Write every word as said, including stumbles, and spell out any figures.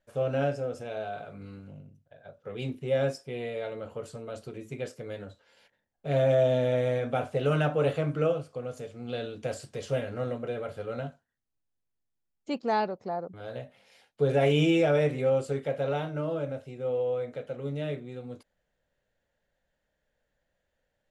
zonas, o sea, mm, eh, provincias que a lo mejor son más turísticas que menos. Eh, Barcelona, por ejemplo, conoces, el- te, te suena, ¿no? El nombre de Barcelona. Sí, claro, claro. ¿Vale? Pues ahí, a ver, yo soy catalán, ¿no? He nacido en Cataluña, he vivido mucho